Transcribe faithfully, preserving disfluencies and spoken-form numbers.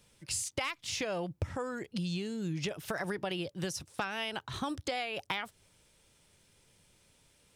Stacked show per usual for everybody this fine hump day after.